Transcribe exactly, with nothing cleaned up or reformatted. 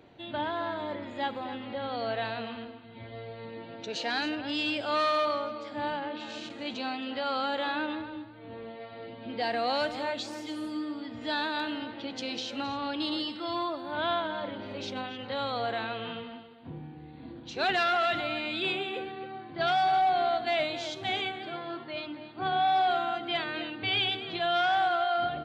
بر زبان دارم، چو شمعی آتش به جان دارم، در آتش سوزم که چشمانی گوهر فشان دارم. چو لاله‌ای داغ عشق تو بنهادم به جان،